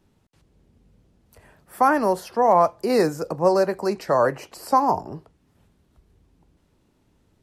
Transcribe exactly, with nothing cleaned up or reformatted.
Final Straw is a politically charged song.